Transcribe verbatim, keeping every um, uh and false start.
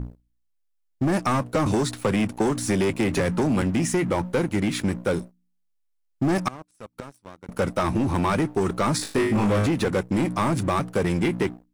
मैं आपका होस्ट फरीदकोट जिले के जैतो मंडी से डॉक्टर गिरीश मित्तल। मैं आप सबका स्वागत करता हूं हमारे पॉडकास्ट टेक्नोलॉजी जगत में। आज बात करेंगे टेक